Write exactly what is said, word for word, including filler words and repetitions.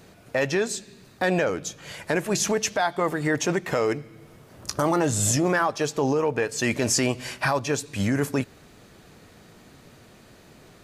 edges and nodes. And if we switch back over here to the code, I'm going to zoom out just a little bit so you can see how just beautifully